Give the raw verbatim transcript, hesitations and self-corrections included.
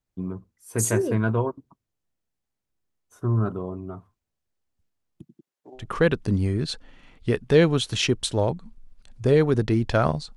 Se, cioè, sei Sì. una donna, sono una donna. To credit the news, yet there was the ship's log, there were the details,